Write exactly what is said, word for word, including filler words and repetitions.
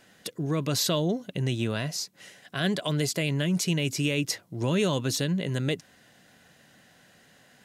Rubber Soul in the U S, and on this day in nineteen eighty-eight, Roy Orbison in the mid